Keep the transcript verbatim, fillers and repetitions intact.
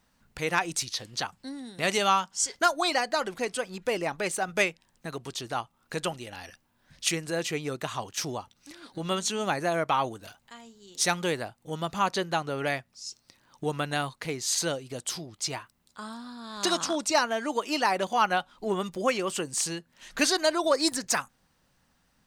陪他一起成长，嗯，了解吗？是。那未来到底可以赚一倍、两倍、三倍，那个不知道。可重点来了，选择权有一个好处啊，嗯、我们是不是买在二八五的？哎，相对的，我们怕震荡，对不对？我们呢可以设一个促价啊，这个促价呢，如果一来的话呢，我们不会有损失。可是呢，如果一直涨，